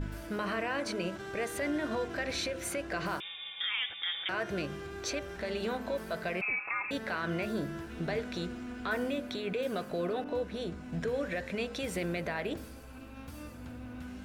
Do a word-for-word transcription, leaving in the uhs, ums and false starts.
महाराज ने प्रसन्न होकर शिव से कहा, बाद में छिपकलियों को पकड़ने की काम नहीं बल्कि अन्य कीड़े मकोड़ों को भी दूर रखने की जिम्मेदारी